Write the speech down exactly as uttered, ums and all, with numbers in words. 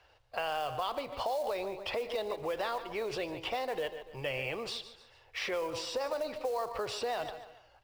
Uh, Bobby, polling taken without using candidate names shows seventy-four percent